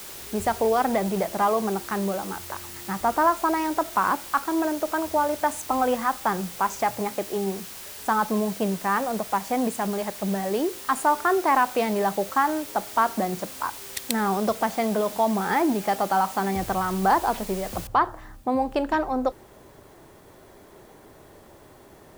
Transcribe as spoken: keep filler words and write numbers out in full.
bisa keluar dan tidak terlalu menekan bola mata. Nah, tata laksana yang tepat akan menentukan kualitas penglihatan pasca penyakit ini. Sangat memungkinkan untuk pasien bisa melihat kembali asalkan terapi yang dilakukan tepat dan cepat. Nah, untuk pasien glaukoma, jika tata laksananya terlambat atau tidak tepat, memungkinkan untuk